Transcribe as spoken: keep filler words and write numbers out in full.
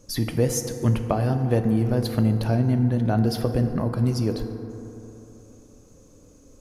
Südwest und Bayern werden jeweils von den teilnehmenden Landesverbänden organisiert.